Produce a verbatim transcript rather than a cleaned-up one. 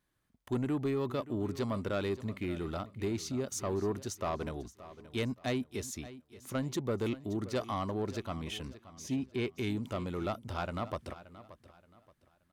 പുനരുപയോഗ ഊർജ്ജ മന്ത്രാലയത്തിന് കീഴിലുള്ള ദേശീയ സൗരോർജ്ജ സ്ഥാപനവും N I S E, French ബദൽ ഊർജ്ജ ആണവോർജ്ജ കമ്മീഷൻ സി എ എയും തമ്മിലുള്ള ധാരണാപത്രം.